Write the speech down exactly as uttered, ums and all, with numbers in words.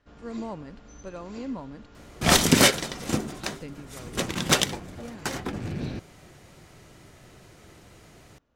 For a moment, but only a moment. Then he rose. Yeah.